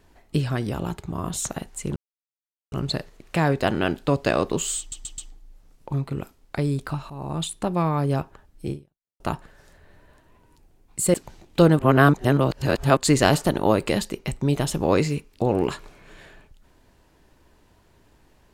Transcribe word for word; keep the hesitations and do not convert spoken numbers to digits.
ihan jalat maassa. Et silloin se käytännön toteutus on kyllä aika haastavaa. Ja, ja se toinen on nämä, miten he ovat sisäistänyt oikeasti, että mitä se voisi olla.